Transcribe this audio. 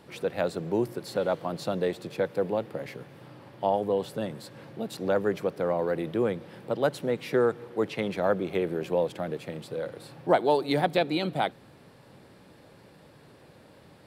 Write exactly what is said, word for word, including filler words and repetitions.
that has a booth that's set up on Sundays to check their blood pressure. All those things. Let's leverage what they're already doing, but let's make sure we change our behavior as well as trying to change theirs. Right, well, you have to have the impact.